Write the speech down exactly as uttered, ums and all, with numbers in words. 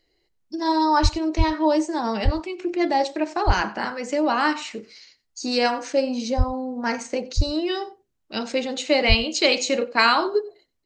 Não, acho que não tem arroz, não. Eu não tenho propriedade para falar, tá? Mas eu acho que é um feijão mais sequinho, é um feijão diferente, aí tira o caldo.